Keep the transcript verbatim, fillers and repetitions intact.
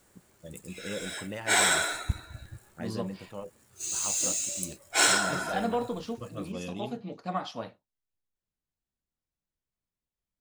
يعني انت هي الكليه عايزه عايزه ان انت تقعد تحفرك كتير. بس انا برضو بشوف ان دي ثقافه مجتمع شويه.